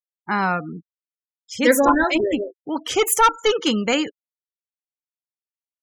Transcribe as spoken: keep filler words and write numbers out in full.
Um, kids stop thinking. Well, kids stop thinking. They,